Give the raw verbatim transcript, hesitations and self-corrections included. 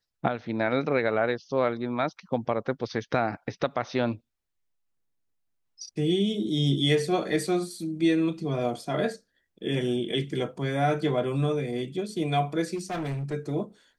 al final regalar esto a alguien más que comparte pues esta, esta pasión. Sí, y, y eso, eso es bien motivador, ¿sabes? El, el que lo pueda llevar uno de ellos y no precisamente tú.